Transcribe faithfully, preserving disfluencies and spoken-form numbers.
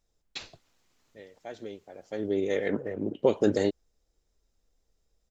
É, faz bem, cara, faz bem. É, é muito importante a gente